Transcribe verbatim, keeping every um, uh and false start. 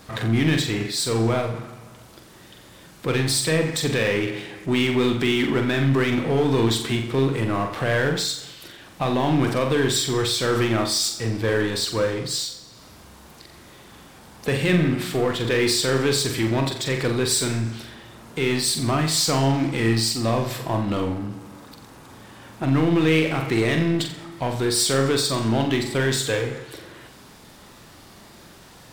community so well. But instead today we will be remembering all those people in our prayers, along with others who are serving us in various ways. The hymn for today's service, if you want to take a listen, is "My Song is Love Unknown." And normally at the end of this service on Maundy Thursday,